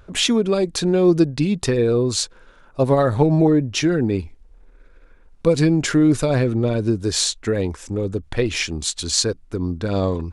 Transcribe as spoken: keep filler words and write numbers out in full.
She would like to know the details of our homeward journey. But in truth I have neither the strength nor the patience to set them down.